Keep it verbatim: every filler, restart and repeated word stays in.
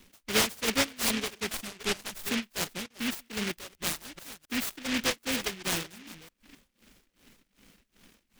रियासतमध्ये नांदेड ते पश्चिम तट तीस किलोमीटर तीस किलोमीटर ते गंगावळण